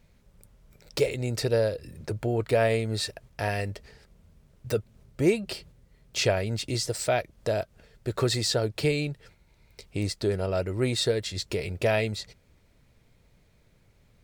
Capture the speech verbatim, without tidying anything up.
getting into the, the board games. And the big change is the fact that because he's so keen, he's doing a load of research, he's getting games.